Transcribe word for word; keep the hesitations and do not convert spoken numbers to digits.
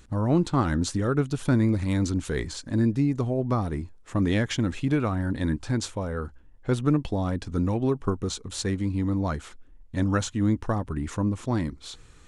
our own times, the art of defending the hands and face, and indeed the whole body, from the action of heated iron and intense fire, has been applied to the nobler purpose of saving human life and rescuing property from the flames.